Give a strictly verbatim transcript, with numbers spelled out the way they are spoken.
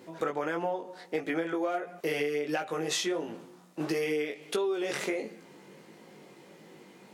Proponemos, en primer lugar, eh, la conexión de todo el eje